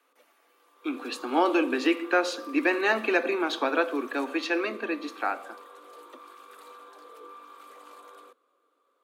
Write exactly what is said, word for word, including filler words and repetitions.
In questo modo il Beşiktaş divenne anche la prima squadra turca ufficialmente registrata.